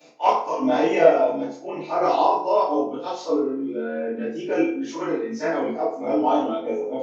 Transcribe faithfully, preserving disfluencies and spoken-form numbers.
أكتر ما هي ما تكون حاجة عارضة أو بتحصل ال نتيجة لشغل الإنسان أو الإتعاب في مجال معين وهكذا.